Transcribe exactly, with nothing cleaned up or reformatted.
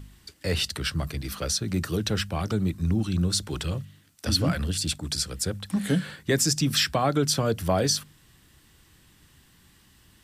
Echt Geschmack in die Fresse. Gegrillter Spargel mit Nuri-Nussbutter. Das mhm. war ein richtig gutes Rezept. Okay. Jetzt ist die Spargelzeit weiß.